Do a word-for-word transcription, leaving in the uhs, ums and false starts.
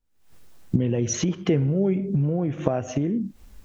Me la hiciste muy, muy fácil.